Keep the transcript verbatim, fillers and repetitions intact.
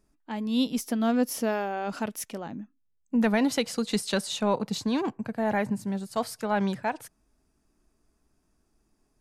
они и становятся хард-скиллами. Давай на всякий случай сейчас еще уточним, какая разница между софт-скиллами и хард.